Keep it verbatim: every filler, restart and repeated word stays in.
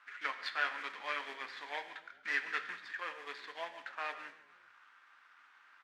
Ich will auch zweihundert Euro Restaurantgut, nee, hundertfünfzig Euro Restaurantguthaben.